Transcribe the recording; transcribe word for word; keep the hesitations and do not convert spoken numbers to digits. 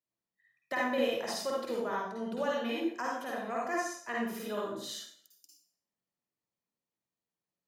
També es pot trobar puntualment altres roques en filons.